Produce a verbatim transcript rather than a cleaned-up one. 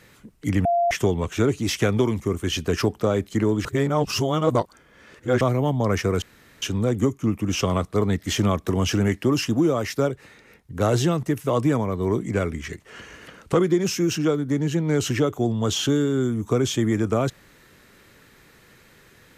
İlim işte olmak üzere ki İskenderun Körfezi de çok daha etkili olacak. Yayına sonra da Kahramanmaraş arasında gök gürültülü sağanakların etkisini arttırmasını bekliyoruz ki bu yağışlar Gaziantep ve Adıyaman'a doğru ilerleyecek. Tabii deniz suyu sıcak, denizin sıcak olması yukarı seviyede daha